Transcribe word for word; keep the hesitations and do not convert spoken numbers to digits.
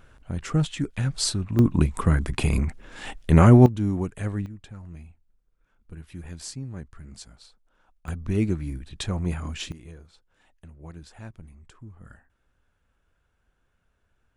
"I trust you absolutely," cried the king, "and I will do whatever you tell me. But if you have seen my princess, I beg of you to tell me how she is and what is happening to her."